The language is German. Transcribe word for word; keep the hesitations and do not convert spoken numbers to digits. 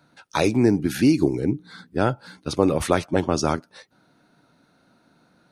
eigenen Bewegungen, ja, dass man auch vielleicht manchmal sagt,